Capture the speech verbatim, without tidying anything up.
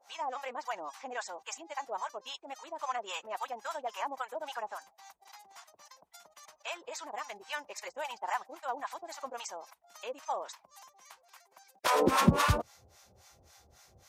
Vida al hombre más bueno, generoso, que siente tanto amor por ti, que me cuida como nadie, me apoya en todo y al que amo con todo mi corazón. Él es una gran bendición, expresó en Instagram junto a una foto de su compromiso. Edith Post.